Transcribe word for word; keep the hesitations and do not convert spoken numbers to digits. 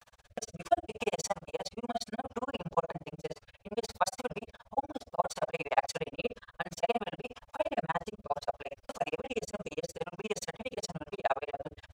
Yes, before picking S M T S, you must know two important things. In this, first will be how much power supply you actually need, and second will be find a matching power supply. So for every S M T S, there will be a certification will be available.